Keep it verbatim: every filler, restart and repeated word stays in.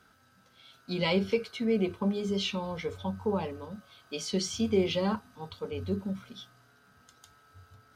Il a effectué les premiers échanges franco-allemands, et ceci déjà entre les deux conflits.